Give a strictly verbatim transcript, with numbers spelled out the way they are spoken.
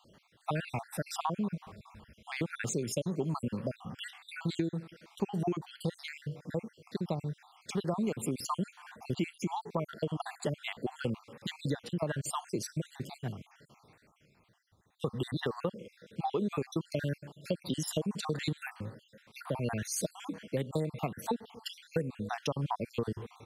phải học thật sống, hiểu lại sự sống của mình bằng như thú vui của thế gian. Đấy, chúng ta chúng đón nhận sự sống khi Chúa quan tâm lại cha mẹ của mình. Nhưng bây giờ chúng ta đang sống sự sống như thế nào? Một điểm nữa, mỗi người chúng ta không chỉ sống cho riêng mình, còn là sống để đem hạnh phúc cho mình và cho mọi người.